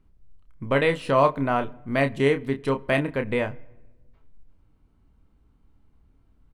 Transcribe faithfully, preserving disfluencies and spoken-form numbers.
ਬੜੇ ਸ਼ੌਕ ਨਾਲ ਮੈਂ ਜੇਬ ਵਿੱਚੋਂ ਪੈਨ ਕੱਢਿਆ.